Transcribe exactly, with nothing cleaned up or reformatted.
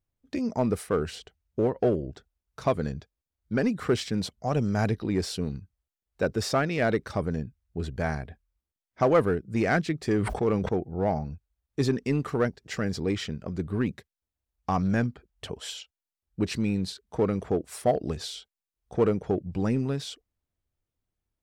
Acting on the first, or Old, covenant, many Christians automatically assume that the Sinaitic covenant was bad. However, the adjective quote-unquote wrong is an incorrect translation of the Greek amemptos, which means quote-unquote faultless, quote-unquote blameless,